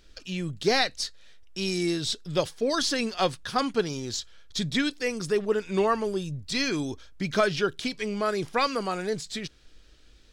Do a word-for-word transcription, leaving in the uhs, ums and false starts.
you get is the forcing of companies to do things they wouldn't normally do because you're keeping money from them on an institution.